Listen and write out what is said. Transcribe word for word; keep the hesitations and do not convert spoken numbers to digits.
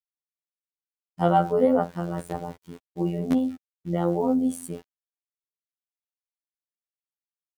Abagore bakabaza bati uyu ni Nawomi se?